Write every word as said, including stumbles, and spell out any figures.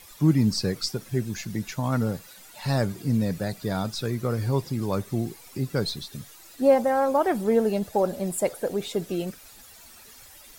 good insects that people should be trying to have in their backyard so you've got a healthy local ecosystem. Yeah, there are a lot of really important insects that we should be